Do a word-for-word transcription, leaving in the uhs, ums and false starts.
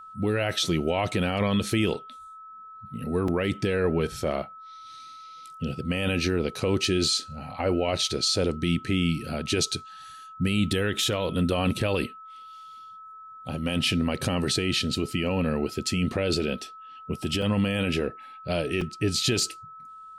we're actually walking out on the field. You know, we're right there with, uh, you know, the manager, the coaches. Uh, I watched a set of B P, uh, just me, Derek Shelton, and Don Kelly. I mentioned my conversations with the owner, with the team president, with the general manager. Uh, it, it's just